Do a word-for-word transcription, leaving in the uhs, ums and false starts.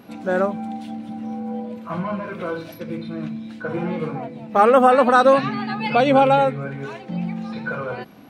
ले लो अम्मा मेरे प्रोजेक्ट के बीच में कभी नहीं बोलूंगी। फाड़ लो फाड़ लो फड़ा दो भाई फाड़ा।